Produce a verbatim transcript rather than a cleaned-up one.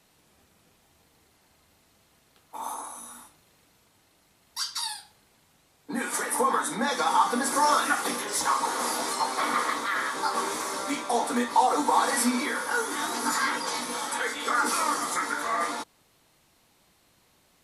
New Transformers Mega Optimus Prime. Nothing can stop him. The ultimate Autobot is here.